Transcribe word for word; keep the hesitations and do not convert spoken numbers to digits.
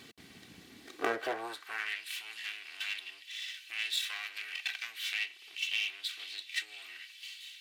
Michael was born in Fulham, Ireland, where his father, Alfred James, was a jeweller.